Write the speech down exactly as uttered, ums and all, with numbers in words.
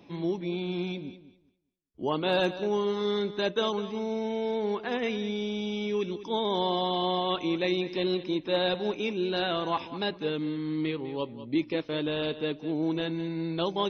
مبين وما كنت ترجو أن يلقى إليك الكتاب إلا رحمة من ربك فلا تكونن ظهيرا